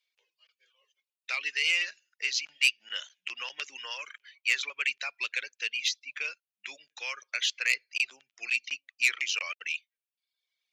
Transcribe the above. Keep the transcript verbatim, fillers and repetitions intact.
Tal idea és indigna d'un home d'honor i és la veritable característica d'un cor estret i d'un polític irrisori.